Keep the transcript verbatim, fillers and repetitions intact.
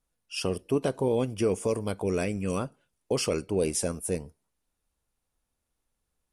Sortutako onddo formako lainoa oso altua izan zen.